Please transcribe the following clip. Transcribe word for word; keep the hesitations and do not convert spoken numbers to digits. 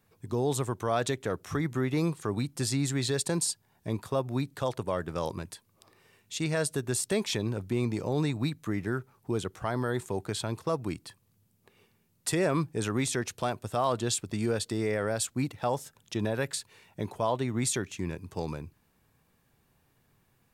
The goals of her project are pre-breeding for wheat disease resistance and club wheat cultivar development. She has the distinction of being the only wheat breeder who has a primary focus on club wheat. Tim is a research plant pathologist with the U S D A R S Wheat Health, Genetics, and Quality Research Unit in Pullman.